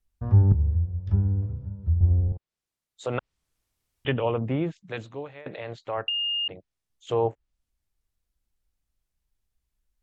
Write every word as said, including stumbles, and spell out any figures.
So now we did all of these. Let's go ahead and start. So